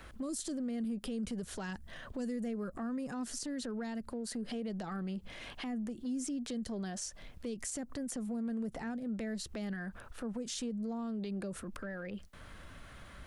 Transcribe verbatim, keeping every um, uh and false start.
Most of the men who came to the flat, whether they were army officers or radicals who hated the army, had the easy gentleness, the acceptance of women without embarrassed banter, for which she had longed in Gopher Prairie.